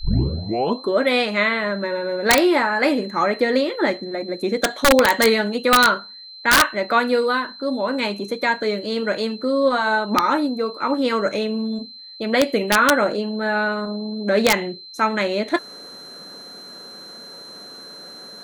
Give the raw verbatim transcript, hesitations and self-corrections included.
mở cửa ra ha, mà, mà, mà lấy lấy điện thoại ra chơi lén là, là là chị sẽ tịch thu lại tiền, nghe chưa? Đó, rồi coi như á, cứ mỗi ngày chị sẽ cho tiền em, rồi em cứ uh, bỏ vô ống heo, rồi em em lấy tiền đó, rồi em uh, đỡ dành sau này thích